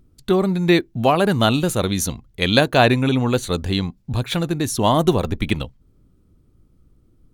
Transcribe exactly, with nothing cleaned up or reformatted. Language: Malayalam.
റെസ്റ്റോറന്റിന്റെ വളരെ നല്ല സർവീസും എല്ലാ കാര്യങ്ങളിലുമുള്ള ശ്രദ്ധയും ഭക്ഷണത്തിന്റെ സ്വാദ് വർദ്ധിപ്പിക്കുന്നു.